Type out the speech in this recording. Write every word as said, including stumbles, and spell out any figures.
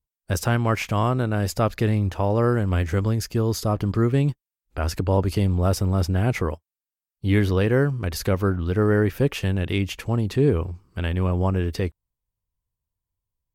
As time marched on and I stopped getting taller and my dribbling skills stopped improving, basketball became less and less natural. Years later, I discovered literary fiction at age twenty-two, and I knew I wanted to take